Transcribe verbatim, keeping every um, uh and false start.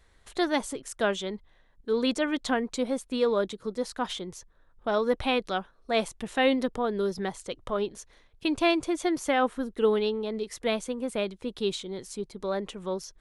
After this excursion, the leader returned to his theological discussions, while the pedlar, less profound upon those mystic points, contented himself with groaning and expressing his edification at suitable intervals.